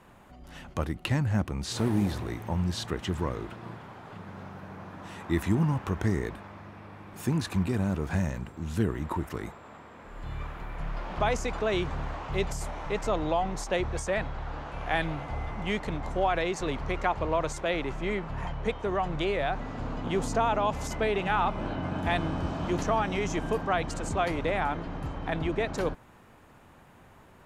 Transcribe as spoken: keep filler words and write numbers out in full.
But it can happen so easily on this stretch of road. If you're not prepared, things can get out of hand very quickly. Basically, it's, it's a long, steep descent, and you can quite easily pick up a lot of speed. If you pick the wrong gear, you'll start off speeding up, and you'll try and use your foot brakes to slow you down, and you'll get to a